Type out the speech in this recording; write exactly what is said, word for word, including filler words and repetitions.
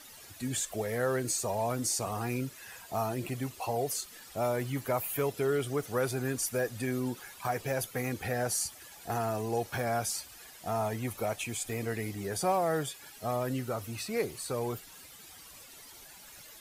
do square and saw and sine, uh, and can do pulse. Uh, you've got filters with resonance that do high pass, band pass, uh, low pass. Uh, you've got your standard A D S Rs, uh, and you've got V C As. So if